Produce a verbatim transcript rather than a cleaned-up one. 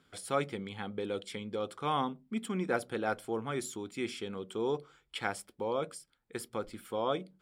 سایت میهن بلاکچین دات کام میتونید از پلتفرم‌های صوتی شنوتو، کست باکس، اسپاتیفای